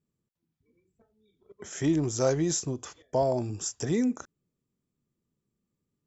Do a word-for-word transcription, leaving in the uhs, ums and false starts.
фильм зависнуть в палм спрингс